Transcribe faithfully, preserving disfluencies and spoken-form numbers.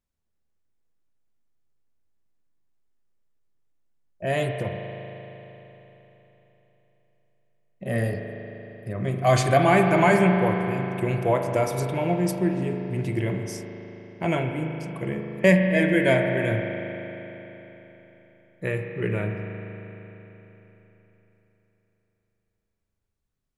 É, então. É, realmente. Acho que dá mais, dá mais um pote, né? Porque um pote dá se você tomar uma vez por dia, vinte gramas. Ah, não, vinte, quarenta. É, é verdade, é verdade. É verdade.